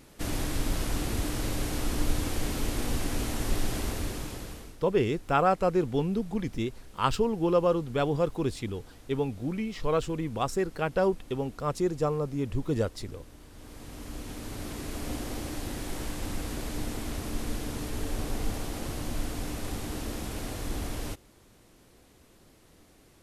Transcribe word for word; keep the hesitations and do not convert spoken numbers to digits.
তবে তারা তাদের বন্দুকগুলিতে আসল গোলাবারুদ ব্যবহার করেছিল এবং গুলি সরাসরি বাসের কাটআউট এবং কাঁচের জানালা দিয়ে ঢুকে যাচ্ছিল।